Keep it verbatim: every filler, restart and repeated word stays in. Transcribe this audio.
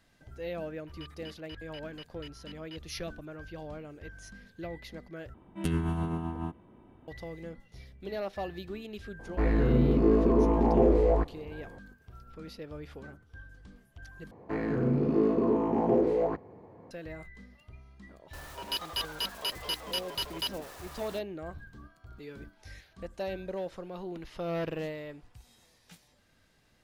Det har vi inte gjort än så länge. Jag har ändå coinsen. Jag har inget att köpa med dem för jag har redan ett lag som jag kommer att ta nu. Men i alla fall, vi går in i food drop och ja, får vi se vad vi får här. Sälja. Ja. Och ska vi ta? Vi tar denna. Det gör vi. Detta är en bra formation för... Eh,